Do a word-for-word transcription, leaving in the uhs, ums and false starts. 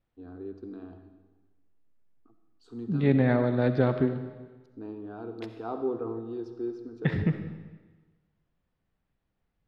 यार ये तो नया है। सुनीता ये नया विलियम्स। वाला है जहाँ पे। नहीं यार मैं क्या बोल रहा हूँ, ये स्पेस में चला गया।